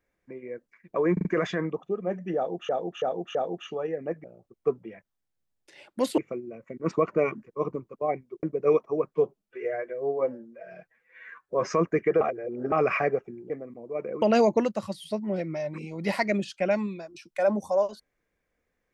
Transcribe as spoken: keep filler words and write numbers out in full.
يعني او يمكن عشان دكتور مجدي يعقوب يعقوب يعقوب يعقوب شويه مجدي في الطب يعني. بصوا فالناس واخده واخده انطباع ان الدكتور دوت هو التوب يعني، هو وصلت كده على على حاجه في الموضوع ده قوي. والله هو كل التخصصات مهمه يعني، ودي حاجه مش كلام مش كلام وخلاص.